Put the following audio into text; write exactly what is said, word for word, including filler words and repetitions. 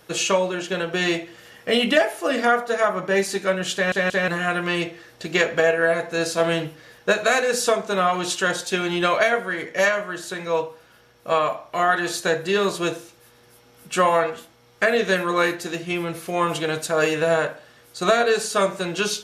the shoulder is going to be. And you definitely have to have a basic understanding of anatomy to get better at this. I mean, that that is something I always stress too. And you know, every every single uh, artist that deals with drawing anything related to the human form is going to tell you that. So that is something. Just